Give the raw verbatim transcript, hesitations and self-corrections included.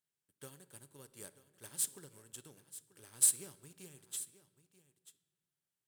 டான கணக்கு வாத்தியார் கிளாஸுக்குள்ள நுழைஞ்சதும் கிளாஸே அமைதியாயிடுச்சு.